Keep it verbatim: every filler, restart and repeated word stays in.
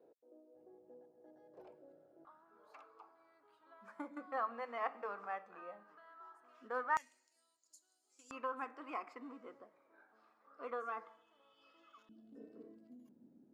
हमने नया डोरमैट लिया है। डोरमैट, ये डोरमैट तो रिएक्शन भी देता है। ओए डोरमैट,